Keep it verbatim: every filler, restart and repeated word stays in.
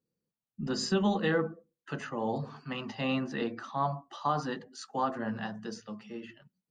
The Civil Air Patrol maintains a composite squadron at this location.